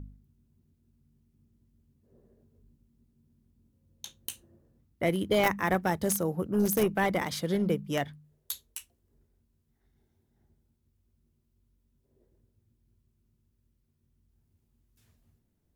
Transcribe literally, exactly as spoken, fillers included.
ɗari ɗaya a raba ta sau hudu zai bada ashirin da biyar.